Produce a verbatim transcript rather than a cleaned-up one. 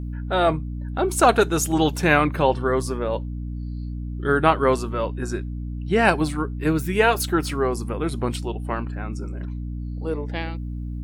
Um, I'm stopped at this little town called Roosevelt. Or not Roosevelt, is it? Yeah, it was It was the outskirts of Roosevelt. There's a bunch of little farm towns in there. Little town?